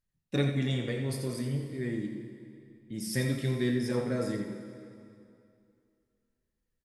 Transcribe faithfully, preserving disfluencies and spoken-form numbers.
tranquilinho, bem gostosinho, e, e sendo que um deles é o Brasil.